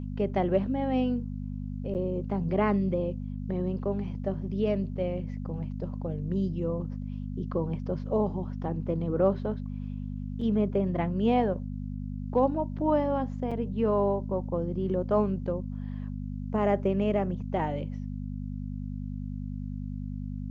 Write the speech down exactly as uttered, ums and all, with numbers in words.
que tal vez me ven eh, tan grande, me ven con estos dientes, con estos colmillos y con estos ojos tan tenebrosos y me tendrán miedo. ¿Cómo puedo hacer yo, cocodrilo tonto, para tener amistades?